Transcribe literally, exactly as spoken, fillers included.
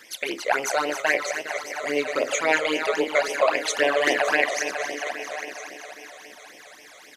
speech and sound effects, and you've got trial double press for external effects.